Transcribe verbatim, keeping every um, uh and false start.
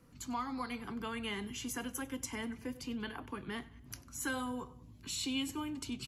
Tomorrow morning I'm going in. She said it's like a ten, fifteen minute appointment. So she is going to teach